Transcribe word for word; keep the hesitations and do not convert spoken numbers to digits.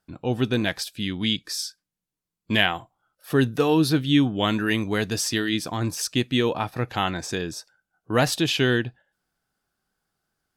over the next few weeks. Now, for those of you wondering where the series on Scipio Africanus is, rest assured